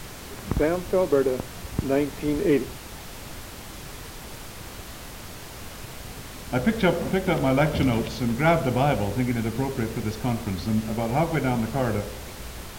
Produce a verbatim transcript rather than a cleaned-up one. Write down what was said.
Banff, Alberta, nineteen eighty. I picked up, picked up my lecture notes and grabbed the Bible, thinking it appropriate for this conference, and about halfway down the corridor,